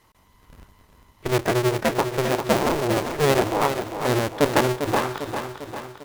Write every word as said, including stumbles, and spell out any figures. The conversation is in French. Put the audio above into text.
Il est alimenté par plusieurs canaux dont le flux et la boîte, et le total.